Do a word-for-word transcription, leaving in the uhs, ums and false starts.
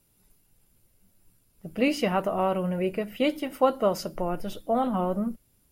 De plysje hat de ôfrûne wike fjirtjin fuotbalsupporters oanholden